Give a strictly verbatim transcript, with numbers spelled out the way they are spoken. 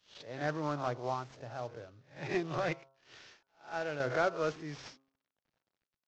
and everyone like wants to help him. And like, I don't know, God bless these